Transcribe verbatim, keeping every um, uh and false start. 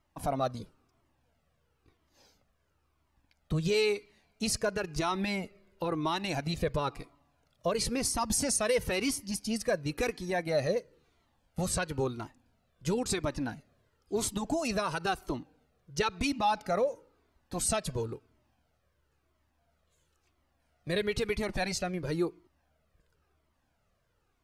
फरमा दी। तो ये इस कदर जामे और माने हदीस पाक है, और इसमें सबसे सरे फहरिस्त जिस चीज़ का जिक्र किया गया है वो सच बोलना है, झूठ से बचना है। उस दुखो इज़ा हदस्तुम, जब भी बात करो तो सच बोलो। मेरे मीठे मीठे और प्यारे इस्लामी भाइयों,